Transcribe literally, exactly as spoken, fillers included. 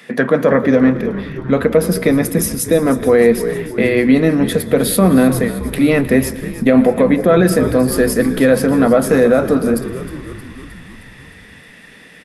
Te cuento rápidamente. Lo que pasa es que en este sistema, pues, eh, vienen muchas personas, eh, clientes ya un poco habituales, entonces él quiere hacer una base de datos de